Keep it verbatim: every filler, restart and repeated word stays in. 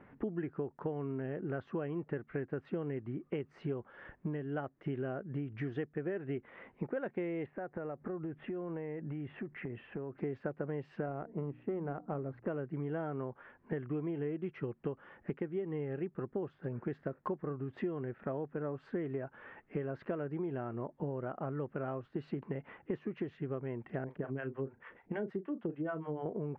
pubblico con la sua interpretazione di Ezio nell'Attila di Giuseppe Verdi, in quella che è stata la produzione di successo che è stata messa in scena alla Scala di Milano nel duemiladiciotto e che viene riproposta in questa coproduzione fra Opera Australia e la Scala di Milano, ora all'Opera House di Sydney e successivamente anche a Melbourne. Innanzitutto diamo un